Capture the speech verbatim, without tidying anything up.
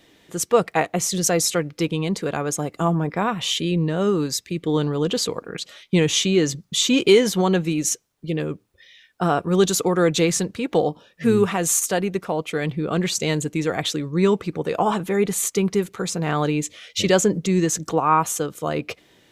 This book, I, as soon as I started digging into it, I was like, oh my gosh, she knows people in religious orders. You know, she is she is one of these, you know, uh, religious order adjacent people who mm. has studied the culture and who understands that these are actually real people. They all have very distinctive personalities. She yeah. doesn't do this gloss of like,